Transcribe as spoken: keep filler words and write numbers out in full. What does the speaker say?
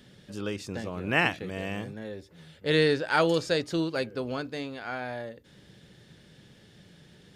Congratulations Thank on you. that, man. That, man. That is, it is. I will say too. Like the one thing I.